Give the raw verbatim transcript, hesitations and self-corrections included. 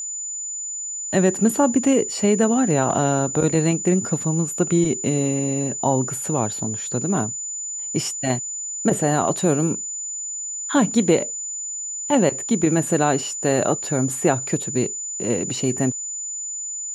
Evet, mesela bir de şey de var ya, e, böyle renklerin kafamızda bir e, algısı var sonuçta, değil mi? İşte mesela atıyorum, ha gibi, evet gibi, mesela işte atıyorum siyah kötü bir e, bir şey.